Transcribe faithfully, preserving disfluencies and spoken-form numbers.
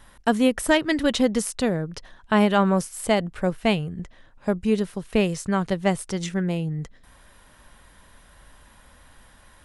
Of the excitement which had disturbed, I had almost said profaned, her beautiful face not a vestige remained.